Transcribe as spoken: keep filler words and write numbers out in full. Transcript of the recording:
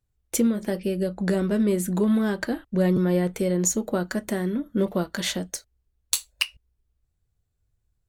Timothy akega kugamba amezi g'omwaka bwanyuma yateeranisa okwakataano n'okwakashatu.